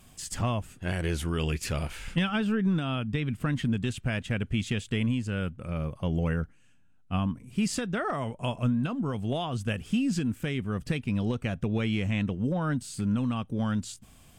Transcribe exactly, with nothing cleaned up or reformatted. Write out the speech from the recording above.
It's tough. That is really tough. Yeah, I was reading uh, David French in the Dispatch had a piece yesterday, and he's a a, a lawyer. Um, he said there are a, a number of laws that he's in favor of taking a look at, the way you handle warrants and no-knock warrants,